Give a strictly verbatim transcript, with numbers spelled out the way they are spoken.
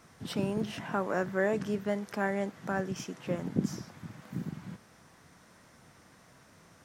change, however, given current policy trends.